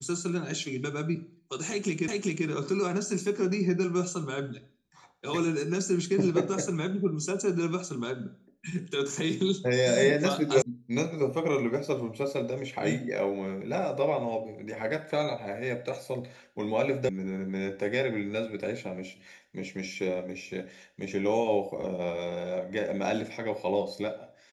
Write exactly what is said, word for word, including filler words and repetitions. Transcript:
المسلسل اللي انا عايش في جلباب ابي، فضحك لي كده ضحك لي كده قلت له نفس الفكره دي هي ده اللي بيحصل مع ابنك، هو نفس المشكله اللي بتحصل مع ابني في المسلسل ده اللي بيحصل مع ابنك. انت متخيل؟ هي هي الناس بتبقى الناس بتبقى فاكره اللي بيحصل في المسلسل ده مش حقيقي او م... لا طبعا هو دي حاجات فعلا حقيقيه بتحصل، والمؤلف ده من من التجارب اللي الناس بتعيشها، مش مش مش مش مش اللي هو آه، جا- مؤلف حاجه وخلاص، لا